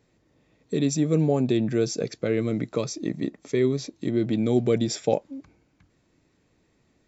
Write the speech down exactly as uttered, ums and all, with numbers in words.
IT is even more dangerous experiment because if IT fails IT will be nobody's fault